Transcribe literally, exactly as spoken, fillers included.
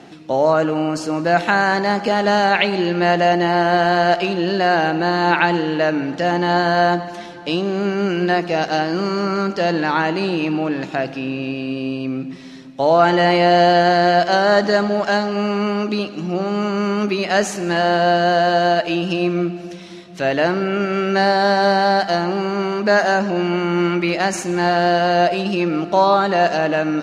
قالوا سبحانك لا علم لنا إلا ما علمتنا إنك أنت العليم الحكيم قال يا آدم أنبئهم بأسمائهم فلما أنبأهم بأسمائهم قال ألم